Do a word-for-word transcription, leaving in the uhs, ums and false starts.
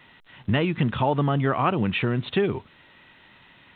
Now you can call them on your auto insurance, too.